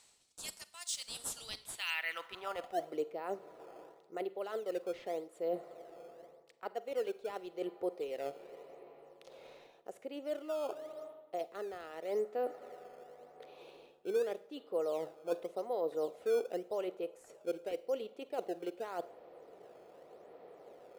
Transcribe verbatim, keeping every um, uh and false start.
Chi è capace di influenzare l'opinione pubblica, manipolando le coscienze, ha davvero le chiavi del potere. A scriverlo è Hannah Arendt in un articolo molto famoso, Truth and Politics, Verità e Politica, pubblicato